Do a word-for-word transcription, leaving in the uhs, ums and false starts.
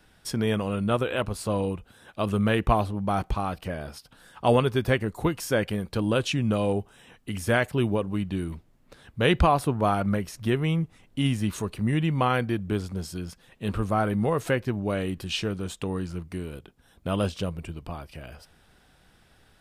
Listening in on another episode of the Made Possible by podcast. I wanted to take a quick second to let you know exactly what we do. Made Possible by makes giving easy for community-minded businesses and provide a more effective way to share their stories of good. Now let's jump into the podcast.